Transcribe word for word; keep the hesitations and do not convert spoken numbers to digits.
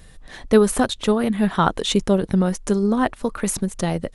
There was such joy in her heart that she thought it the most delightful Christmas day that